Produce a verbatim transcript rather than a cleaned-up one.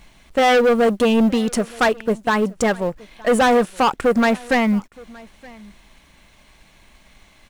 Fair will the game be to fight with thy devil, as I have fought with my friend.